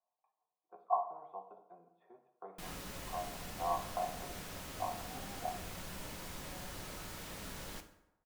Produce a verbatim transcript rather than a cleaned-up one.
This often resulted in the tooth breaking causing jaw fractures, loss of sight.